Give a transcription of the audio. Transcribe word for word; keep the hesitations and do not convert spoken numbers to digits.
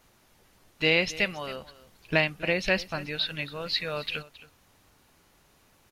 De este modo, la empresa expandió su negocio a otros mercados.